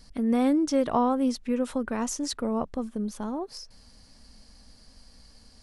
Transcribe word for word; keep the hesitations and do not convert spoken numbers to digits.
And then did all these beautiful grasses grow up of themselves?